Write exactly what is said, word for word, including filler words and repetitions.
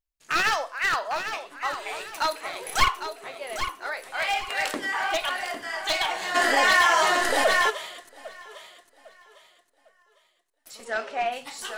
Ow! Ow! Okay, okay, okay, okay, I get it. Alright, alright, alright. Take them, take them. She's okay? She's